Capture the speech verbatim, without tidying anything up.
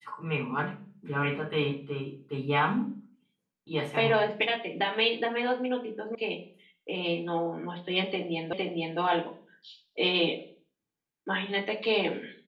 conmigo, ¿vale? Y ahorita te, te, te llamo y hacemos. Pero espérate, dame, dame dos minutitos que eh, no, no estoy entendiendo, entendiendo algo. Eh, imagínate que